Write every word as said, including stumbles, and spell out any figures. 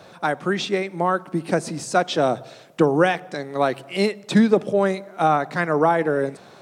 I appreciate Mark because he's such a direct and like in, to the point uh, kind of writer. And